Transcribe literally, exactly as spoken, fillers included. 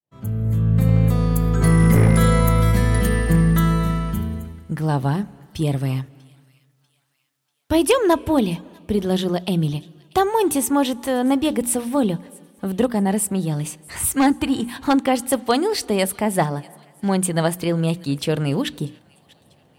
Глава первая. «Пойдем на поле», — предложила Эмили. «Там Монти сможет э, набегаться в волю». Вдруг она рассмеялась. «Смотри, он, кажется, понял, что я сказала». Монти навострил мягкие черные ушки